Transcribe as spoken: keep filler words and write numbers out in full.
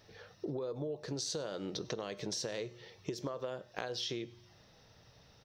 were more concerned than I can say. His mother, as she